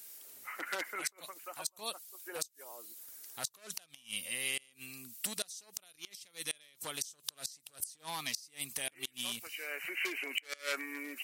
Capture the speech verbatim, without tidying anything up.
Ascol- ascol- as- ascoltami, eh, tu da sopra riesci a vedere qual è sotto la situazione, sia in termini... Sì, sotto c'è, sì, sì, sì, c'è,